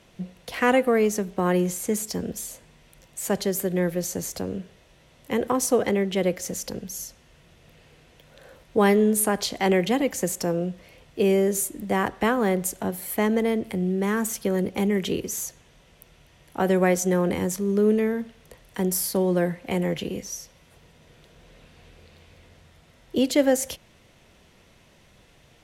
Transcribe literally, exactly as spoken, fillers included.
categories of body systems, such as the nervous system, and also energetic systems. One such energetic system is that balance of feminine and masculine energies, otherwise known as lunar and solar energies. Each of us